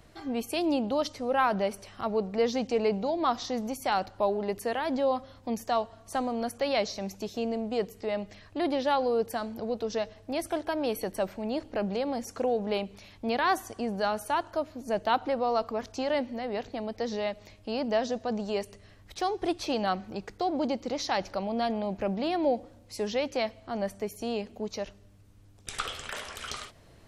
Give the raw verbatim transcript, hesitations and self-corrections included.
Весенний дождь в радость, а вот для жителей дома шестьдесят по улице Радио он стал самым настоящим стихийным бедствием. Люди жалуются, вот уже несколько месяцев у них проблемы с кровлей. Не раз из-за осадков затапливало квартиры на верхнем этаже и даже подъезд. В чем причина и кто будет решать коммунальную проблему, в сюжете Анастасии Кучер.